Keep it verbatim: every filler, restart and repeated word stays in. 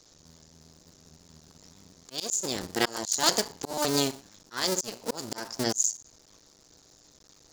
песня про лошадок пони andy o darkness.